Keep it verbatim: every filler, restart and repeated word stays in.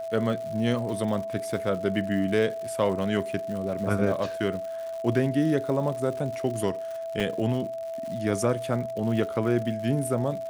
Ama niye o zaman tek seferde bir büyüyle Sauron'u yok etmiyorlar mesela, Evet. atıyorum. O dengeyi yakalamak zaten çok zor. Eee, onu yazarken onu yakalayabildiğin zaman